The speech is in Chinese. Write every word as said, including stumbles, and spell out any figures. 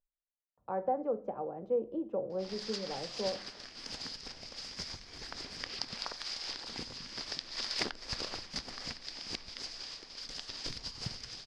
而单就甲烷这一种温室气体来说，